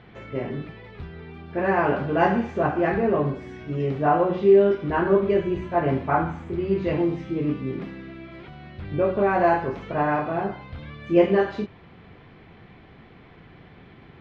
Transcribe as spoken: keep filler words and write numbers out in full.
ten. Král Vladislav Jagellonský založil na nově získaném panství Řehounský rybník. Dokládá to zpráva z třicátého